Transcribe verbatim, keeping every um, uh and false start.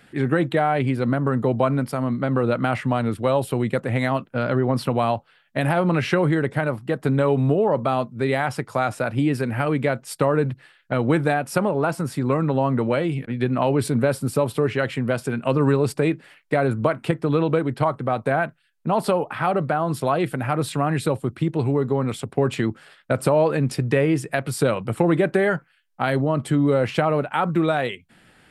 He's a great guy. He's a member in GoBundance. I'm a member of that mastermind as well. So we get to hang out uh, every once in a while and have him on a show here to kind of get to know more about the asset class that he is and how he got started uh, with that. Some of the lessons he learned along the way. He didn't always invest in self-storage. He actually invested in other real estate, got his butt kicked a little bit. We talked about that. And also how to balance life and how to surround yourself with people who are going to support you. That's all in today's episode. Before we get there, I want to uh, shout out Abdoulaye.